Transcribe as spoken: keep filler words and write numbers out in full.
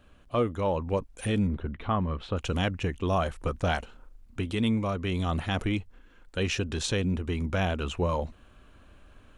Oh God, what end could come of such an abject life but that, beginning by being unhappy, they should descend to being bad as well?